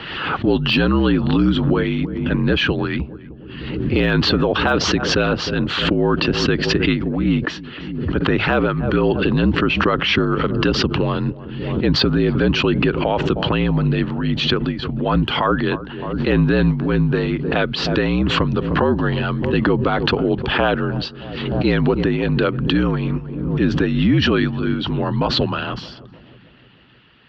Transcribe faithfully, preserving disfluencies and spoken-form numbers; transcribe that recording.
will generally lose weight initially. And so they'll have success in four to six to eight weeks, but they haven't built an infrastructure of discipline. And so they eventually get off the plan when they've reached at least one target. And then when they abstain from the program, they go back to old patterns. And what they end up doing is they usually lose more muscle mass.